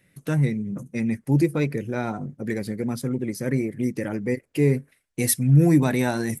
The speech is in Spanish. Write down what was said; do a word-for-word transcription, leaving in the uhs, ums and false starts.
estás en, en Spotify, que es la aplicación que más suelo utilizar, y literal ves que es muy variada.